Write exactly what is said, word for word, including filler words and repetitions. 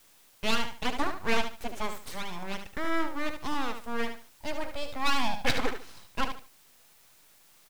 Yeah, I don't like to just dream, like, oh, what if, or it would be great.